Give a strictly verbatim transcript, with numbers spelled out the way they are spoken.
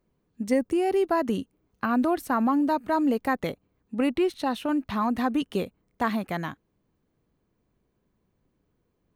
ᱡᱟᱹᱛᱤᱭᱟᱹᱨᱤᱵᱟᱫᱤ ᱟᱸᱫᱳᱲ ᱥᱟᱢᱟᱝ ᱫᱟᱯᱨᱟᱢ ᱞᱮᱠᱟᱛᱮ ᱵᱨᱤᱴᱤᱥ ᱥᱟᱥᱚᱱ ᱴᱷᱟᱣ ᱫᱷᱟᱹᱵᱤᱡ ᱜᱮ ᱛᱟᱦᱮᱸ ᱠᱟᱱᱟ ᱾